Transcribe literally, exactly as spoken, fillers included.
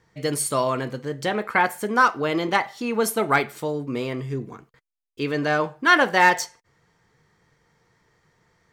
then stolen and that the Democrats did not win and that he was the rightful man who won. Even though none of that